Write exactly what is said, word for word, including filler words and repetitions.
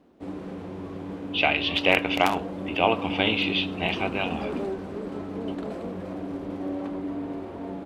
Sy is in sterke frou dy't alle konvinsjes nêst har delle hawwe.